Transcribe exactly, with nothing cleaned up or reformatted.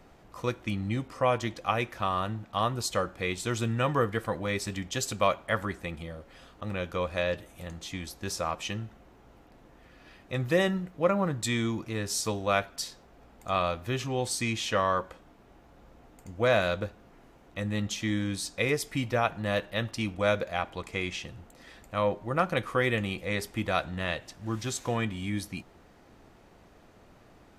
click the new project icon on the start page. There's a number of different ways to do just about everything here. I'm going to go ahead and choose this option. And then what I want to do is select uh, Visual C Sharp Web and then choose A S P dot net Empty Web Application. Now we're not going to create any A S P dot net. We're just going to use the